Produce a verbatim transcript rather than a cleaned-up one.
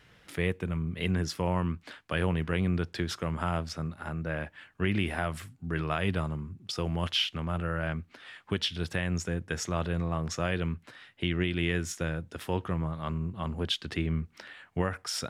faith in him in his form by only bringing the two scrum halves, and and uh, really have relied on him so much. No matter um, which of the tens they, they slot in alongside him, he really is the the fulcrum on, on, on which the team works.